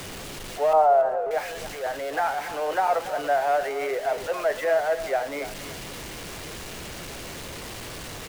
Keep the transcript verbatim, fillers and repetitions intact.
ويعني نحن نعرف أن هذه القمة جاءت يعني